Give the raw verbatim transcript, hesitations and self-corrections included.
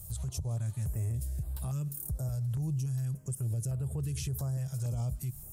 इसको छुआरा कहते हैं। आप दूध जो है उसमें वज़ाद खुद एक शिफा है। अगर आप एक